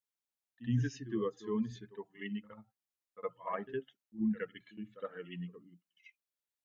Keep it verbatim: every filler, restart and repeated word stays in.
Diese Situation ist jedoch weniger verbreitet und der Begriff daher weniger üblich.